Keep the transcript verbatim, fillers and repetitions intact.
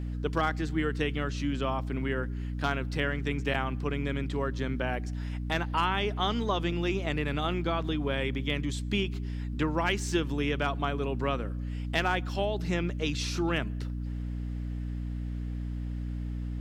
the practice, we were taking our shoes off and we were kind of tearing things down, putting them into our gym bags. And I unlovingly and in an ungodly way began to speak derisively about my little brother. And I called him a shrimp.